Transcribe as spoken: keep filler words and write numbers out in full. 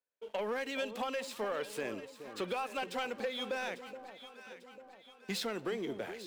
already been punished for our sin. So God's not trying to pay you back. He's trying to bring you back.